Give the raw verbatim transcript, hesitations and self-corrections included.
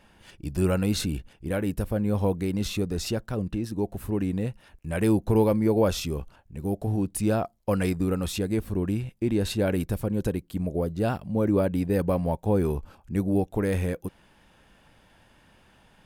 Ithurano ici irarĩ itabanio honge-inĩ ciothe cia counties gũkũ bũrũri-inĩ, na rĩu kũrũgamio gwacio nĩ gũkũhutia ona ithurano cia gĩbũrũri iria cirarĩ itabanio tarĩki mũgwanja mweri wa Dithemba mwaka ũyũ, nĩguo kũrehe